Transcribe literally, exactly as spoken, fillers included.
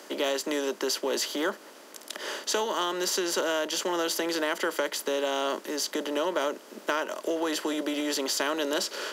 You guys knew that this was here. So um, this is uh, just one of those things in After Effects that uh, is good to know about. Not always will you be using sound in this,